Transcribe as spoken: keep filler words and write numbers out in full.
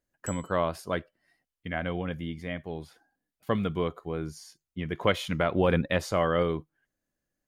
come across. Like, you know, I know one of the examples from the book was, you know, the question about what an S R O